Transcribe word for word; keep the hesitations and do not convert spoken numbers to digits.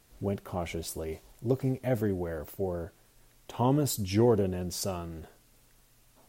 went cautiously, looking everywhere for Thomas Jordan and Son.